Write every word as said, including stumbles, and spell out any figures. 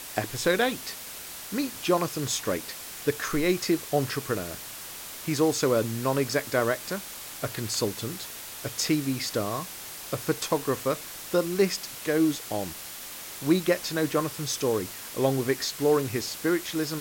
Episode eight. Meet Jonathan Straight, the creative entrepreneur. He's also a non-exec director, a consultant, a T V star, a photographer. The list goes on. We get to know Jonathan's story, along with exploring his spiritualism